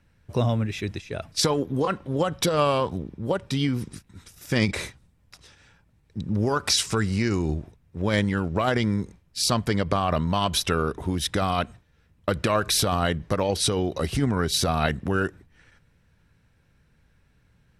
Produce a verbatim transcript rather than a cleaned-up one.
Oklahoma to shoot the show. So what what uh, what do you think works for you when you're writing something about a mobster who's got a dark side but also a humorous side, where